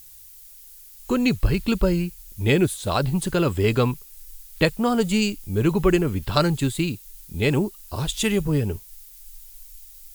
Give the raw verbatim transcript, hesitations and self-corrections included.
కొన్ని బైక్లపై నేను సాధించగల వేగం, టెక్నాలజీ మెరుగుపడిన విధానం చూసి నేను ఆశ్చర్యపోయాను.